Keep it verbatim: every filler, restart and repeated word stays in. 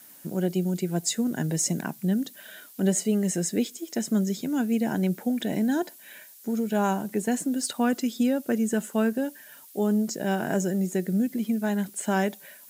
oder die Motivation ein bisschen abnimmt. Und deswegen ist es wichtig, dass man sich immer wieder an den Punkt erinnert, wo du da gesessen bist heute hier bei dieser Folge und äh, also in dieser gemütlichen Weihnachtszeit